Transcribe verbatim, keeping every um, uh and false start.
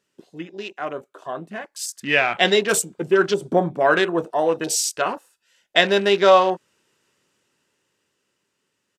completely out of context. Yeah. And they just, they're just bombarded with all of this stuff. And then they go,